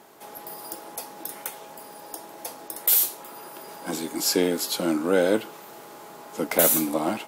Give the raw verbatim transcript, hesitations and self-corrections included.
As you can see, it's turned red, the cabin light.